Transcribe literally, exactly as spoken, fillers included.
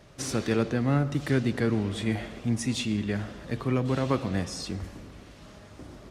Passati alla tematica dei Carusi in Sicilia e collaborava con essi.